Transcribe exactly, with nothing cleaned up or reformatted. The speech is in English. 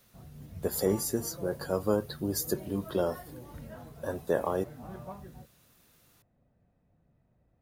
The faces were covered with the blue cloth, and their eyes